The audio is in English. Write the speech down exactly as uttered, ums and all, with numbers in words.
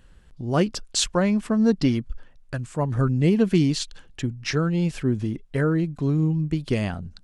Light sprang from the deep, and from her native east to journey through the airy gloom began.